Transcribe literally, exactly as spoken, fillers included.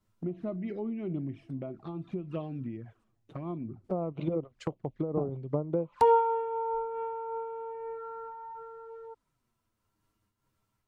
Mesela bir oyun oynamıştım ben, Until Dawn diye. Tamam mı? Ha, biliyorum. Çok popüler oyundu. Ben de